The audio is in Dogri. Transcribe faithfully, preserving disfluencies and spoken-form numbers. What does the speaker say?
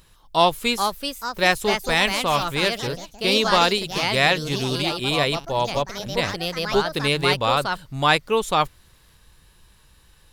ऑफिस त्रै सौ पैंह्ठ साफ्टवेयर च केईं बारी इक गैर-जरूरी एआई पॉपअप कन्नै भुगतने दे बाद माइक्रोसाफ्ट